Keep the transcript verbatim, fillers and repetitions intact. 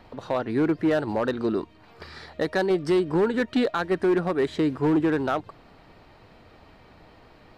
আবহাওয়ার ইউরোপিয়ান মডেলগুলো। এখানে যেই ঘূর্ণিঝড়টি আগে তৈরি হবে সেই ঘূর্ণিঝড়ের নাম